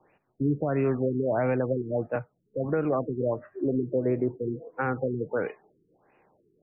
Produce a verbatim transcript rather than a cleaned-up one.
These are usually available at several autograph limited editions anthology.